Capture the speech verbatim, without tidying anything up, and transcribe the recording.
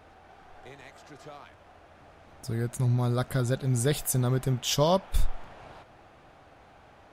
So, jetzt nochmal Lacazette im sechzehner mit dem Chop.